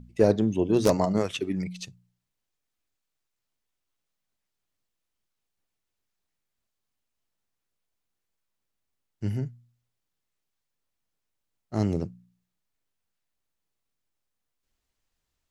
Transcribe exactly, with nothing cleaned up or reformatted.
ihtiyacımız oluyor zamanı ölçebilmek için. Hı hı. Anladım.